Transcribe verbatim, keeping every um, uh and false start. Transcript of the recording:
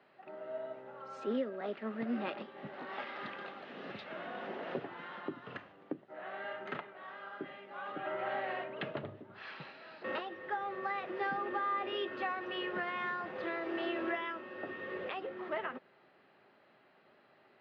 See you later, Renee. Ain't gonna let nobody turn me round, turn me round. Now you quit on